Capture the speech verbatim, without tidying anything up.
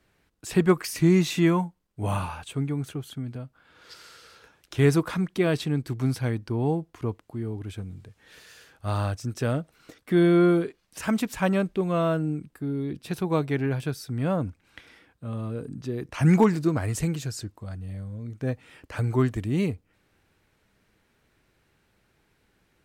새벽 세 시요? 와, 존경스럽습니다. 계속 함께 하시는 두 분 사이도 부럽고요 그러셨는데, 아 진짜 그 삼십사 년 동안 그 채소 가게를 하셨으면 어 이제 단골들도 많이 생기셨을 거 아니에요. 근데 단골들이